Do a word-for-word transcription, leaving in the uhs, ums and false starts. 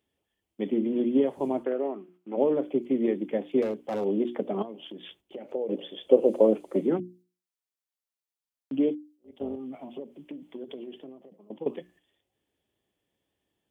με τη δημιουργία χωματερών, με όλη αυτή τη διαδικασία παραγωγής, κατανάλωσης και απόρριψης τόσο πολλών παιδιών, των ανθρώπων, των ζωής των ανθρώπων. Οπότε,